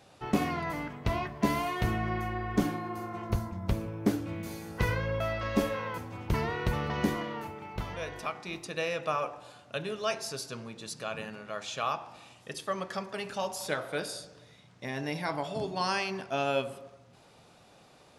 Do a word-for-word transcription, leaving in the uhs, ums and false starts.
Talk to you today about a new light system we just got in at our shop. It's from a company called Surface, and they have a whole line of